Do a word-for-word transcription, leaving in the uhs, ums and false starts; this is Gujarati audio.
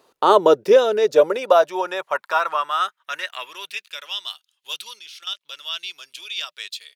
આ મધ્ય અને જમણી બાજુઓને ફટકારવામાં અને અવરોધિત કરવામાં વધુ નિષ્ણાત બનવાની મંજૂરી આપે છે.